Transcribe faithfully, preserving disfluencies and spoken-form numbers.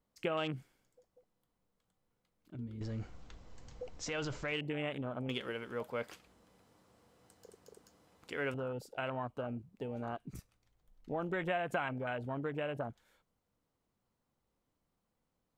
It's going. Amazing. See, I was afraid of doing that. You know, I'm going to get rid of it real quick. Get rid of those. I don't want them doing that. One bridge at a time, guys. One bridge at a time.